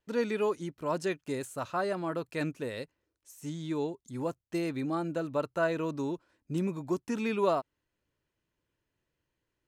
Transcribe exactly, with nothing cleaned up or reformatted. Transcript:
ಜಾತ್ರೆಲಿರೋ ಈ ಪ್ರಾಜೆಕ್ಟ್ಗೆ ಸಹಾಯ ಮಾಡೋಕ್ಕೇಂತ್ಲೇ ಸಿ.ಇ.ಒ. ಇವತ್ತೇ ವಿಮಾನ್ದಲ್ಲ್ ಬರ್ತಾ ಇರೋದು ನಿಮ್ಗ್ ಗೊತ್ತಿರ್ಲಿಲ್ವಾ?!